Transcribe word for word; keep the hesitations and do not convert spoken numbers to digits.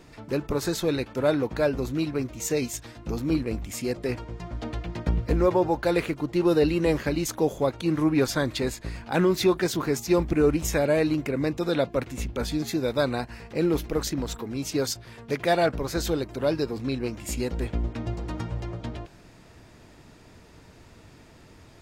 del proceso electoral local dos mil veintiséis dos mil veintisiete. El nuevo vocal ejecutivo del I N E en Jalisco, Joaquín Rubio Sánchez, anunció que su gestión priorizará el incremento de la participación ciudadana en los próximos comicios de cara al proceso electoral de dos mil veintisiete.